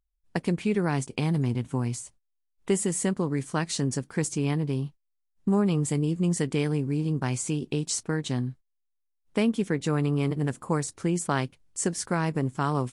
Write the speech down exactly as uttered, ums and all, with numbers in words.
A computerized animated voice. This is Simple Reflections of Christianity. Mornings and Evenings, a daily reading by C H Spurgeon. Thank you for joining in, and of course please like, subscribe and follow.